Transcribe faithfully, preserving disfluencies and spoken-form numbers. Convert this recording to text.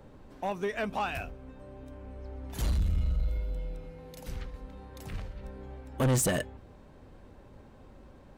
of the Empire. What is that?